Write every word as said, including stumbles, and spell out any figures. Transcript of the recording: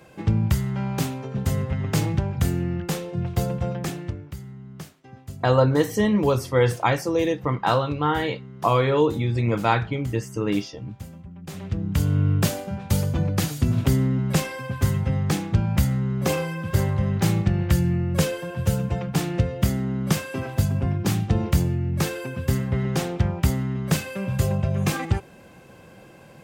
Elemicin was first isolated from elamine oil using a vacuum distillation.